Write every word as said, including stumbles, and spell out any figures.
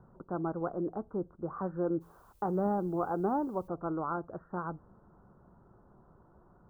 المؤتمر وإن أتت بحجم آلام وأمال وتطلعات الشعب